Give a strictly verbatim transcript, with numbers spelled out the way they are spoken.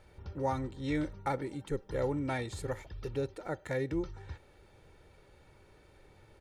ዋንግ ይ ኣብ ኢትዮጵያውን ናይ ስራሕ ዕደት ኣካይዱ